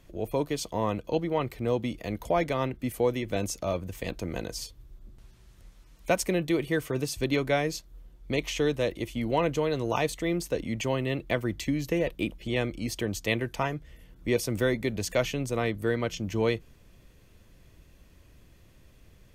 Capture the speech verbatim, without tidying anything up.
we'll focus on Obi-Wan Kenobi and Qui-Gon before the events of The Phantom Menace. That's going to do it here for this video, guys. Make sure that if you want to join in the live streams, that you join in every Tuesday at eight p m Eastern Standard Time. We have some very good discussions, and I very much enjoy